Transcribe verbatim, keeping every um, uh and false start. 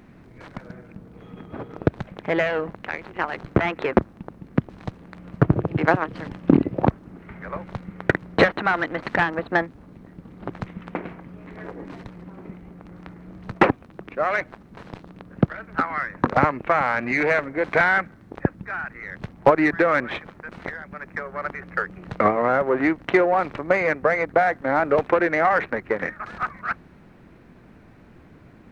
Hello. Darlington Teller. Thank you. Be right on, sir. Hello? Just a moment, Mister Congressman. Charlie? Mister President, how are you? I'm fine. You having a good time? Just got here. What are you doing? Here, I'm going to kill one of these turkeys. All right. Well, you kill one for me and bring it back now, and don't put any arsenic in it.